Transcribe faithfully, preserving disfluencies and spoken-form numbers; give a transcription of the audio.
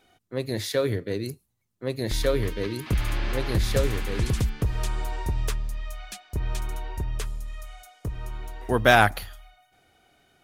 I'm making a show here, baby. I'm making a show here, baby. I'm making a show here, baby. We're back.